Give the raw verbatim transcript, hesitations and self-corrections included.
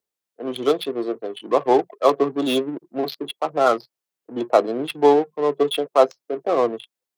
Um dos grandes representantes do Barroco é o autor do livro Música de Parnaso, publicado em Lisboa quando o autor tinha quase setenta anos,